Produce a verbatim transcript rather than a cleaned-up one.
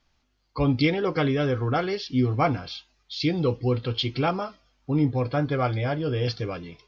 Contiene localidades rurales y urbanas, siendo Puerto Chiclama un importante balneario de este valle.